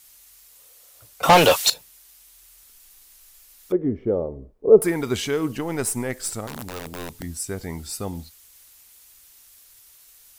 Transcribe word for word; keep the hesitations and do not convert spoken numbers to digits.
Conduct. Thank you, Sean. Well, that's the end of the show. Join us next time where we'll be setting some